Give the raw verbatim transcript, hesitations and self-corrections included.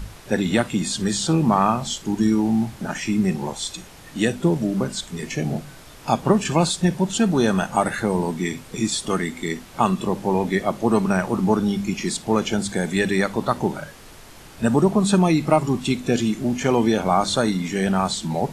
Tedy jaký smysl má studium naší minulosti? Je to vůbec k něčemu? A proč vlastně potřebujeme archeology, historiky, antropology a podobné odborníky či společenské vědy jako takové? Nebo dokonce mají pravdu ti, kteří účelově hlásají, že je nás moc